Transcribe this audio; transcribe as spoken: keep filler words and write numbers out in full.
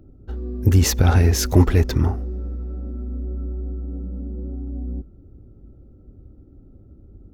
disparaissent complètement.